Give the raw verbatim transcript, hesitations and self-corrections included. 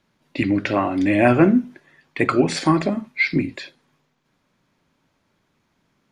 Die Mutter Näherin, der Großvater Schmied.